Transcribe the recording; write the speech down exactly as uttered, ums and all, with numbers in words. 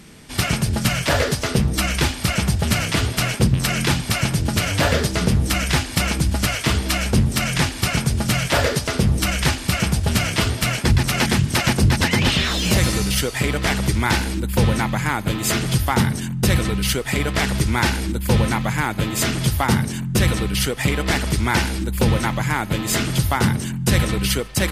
Trip, hater, back up your mind. Look forward, not behind, then you see what you find. Take a little trip, hater, back up your mind. Look forward, not behind, then you see what you find. Take a little trip, hater, back up your mind. Look forward, not behind, then you see what you find. Take a little trip, take